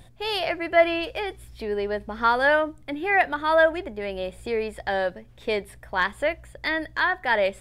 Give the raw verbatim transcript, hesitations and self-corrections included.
Hey everybody, it's Julie with Mahalo, and here at Mahalo we've been doing a series of kids classics, and I've got a